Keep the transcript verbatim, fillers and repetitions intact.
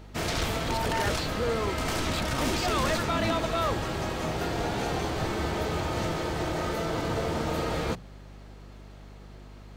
That's true. Here we go, everybody on the boat!